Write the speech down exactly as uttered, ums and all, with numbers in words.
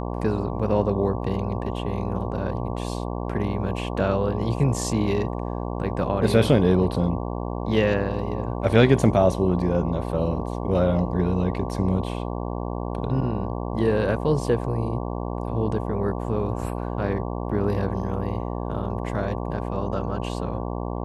because with all the warping and pitching and all that, you can just pretty much dial it. You can see it, like the audio. Especially in Ableton. Yeah, yeah. I feel like it's impossible to do that in F L. It's, well, I don't really like it too much. But... Mm, yeah, F L is definitely a whole different workflow. I really haven't really um, tried F L that much, so...